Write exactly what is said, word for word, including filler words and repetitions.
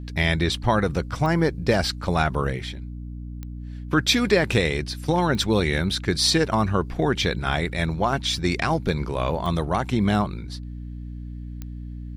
and is part of the Climate Desk collaboration. For two decades, Florence Williams could sit on her porch at night and watch the alpenglow on the Rocky Mountains.